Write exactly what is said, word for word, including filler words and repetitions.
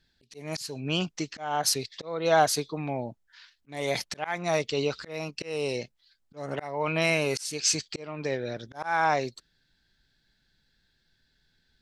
y tienen su mística, su historia, así como media extraña de que ellos creen que los dragones sí existieron de verdad. Y